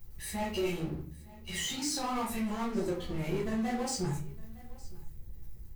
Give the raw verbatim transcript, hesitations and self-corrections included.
fair game. If she saw nothing wrong with the play, then there was nothing.